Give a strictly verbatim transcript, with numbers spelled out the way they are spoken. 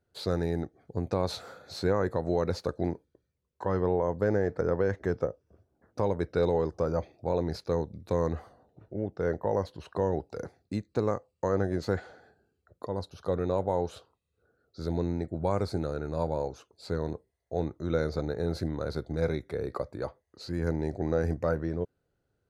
Tässä niin on taas se aika vuodesta, kun kaivellaan veneitä ja vehkeitä talviteloilta ja valmistaudutaan uuteen kalastuskauteen. Itsellä ainakin se kalastuskauden avaus, se semmoinen niin kuin varsinainen avaus, se on, on yleensä ne ensimmäiset merikeikat ja siihen niin kuin näihin päiviin